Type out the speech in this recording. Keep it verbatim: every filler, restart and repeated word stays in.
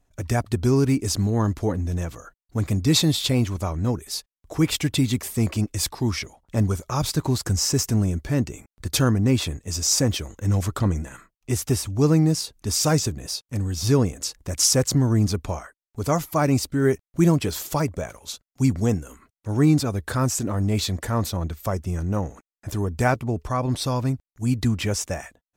Adaptability is more important than ever. When conditions change without notice, quick strategic thinking is crucial. And with obstacles consistently impending, determination is essential in overcoming them. It's this willingness, decisiveness, and resilience that sets Marines apart. With our fighting spirit, we don't just fight battles, we win them. Marines are the constant our nation counts on to fight the unknown. And through adaptable problem solving, we do just that.